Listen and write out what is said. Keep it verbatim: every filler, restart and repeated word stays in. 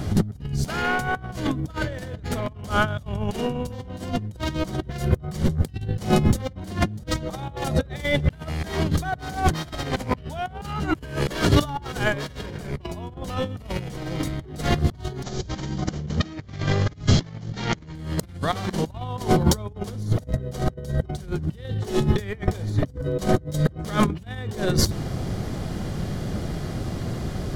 somebody to call my own. Cause it ain't nothing better world to live his life all alone. From long roads to get your diggers, from beggars